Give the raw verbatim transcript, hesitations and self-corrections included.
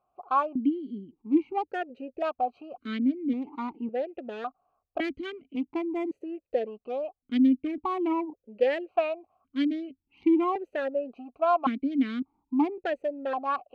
IDE વિશ્વકપ જીત્યા પછી આનંદે આ ઇવેન્ટમાં પ્રથમ એકંદર સીડ તરીકે અને ટોપાલોવ, ગેલફેન્ડ અને શિરોવ સામે જીતવા માટેના મનપસંદમાંના